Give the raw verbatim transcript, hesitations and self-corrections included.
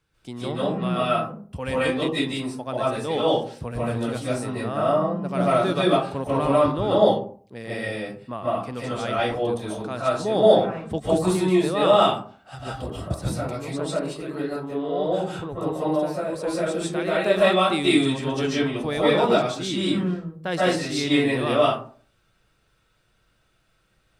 昨日まあトレンドって言っていいんですか分かんないですけど、トレンドの気がするんだよな。だから例えばこのトランプのえまあ権力者の来訪ということに関しても、フォックスニュースではトランプさんが権力者に来てくれたってもうこのこの抑えとしてありたいわっていう地元住民の声を出すし、対して シーエヌエヌ では